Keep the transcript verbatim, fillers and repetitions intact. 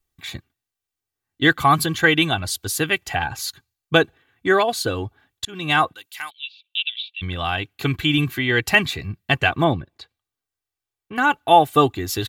You're concentrating on a specific task, but you're also tuning out the countless other stimuli competing for your attention at that moment. Not all focus is